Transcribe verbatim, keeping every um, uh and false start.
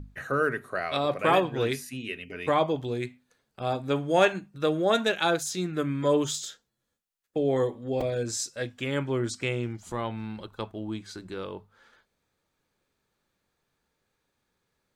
heard a crowd, uh, but probably, I didn't really see anybody. Probably. Uh, the one the one that I've seen the most for was a Gamblers game from a couple weeks ago.